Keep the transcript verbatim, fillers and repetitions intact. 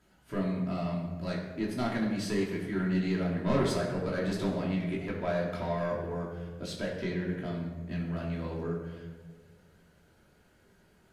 From, um, like, it's not going to be safe if you're an idiot on your motorcycle, but I just don't want you to get hit by a car or a spectator to come and run you over.